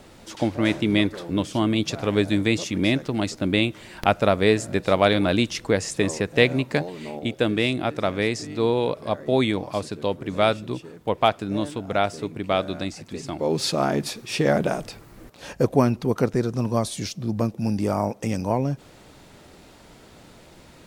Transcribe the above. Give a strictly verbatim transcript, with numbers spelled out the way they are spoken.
Comprometimento, não somente através do investimento, mas também através de trabalho analítico e assistência técnica e também através do apoio ao setor privado por parte do nosso braço privado da instituição. Both sides share that. Quanto à carteira de negócios do Banco Mundial em Angola,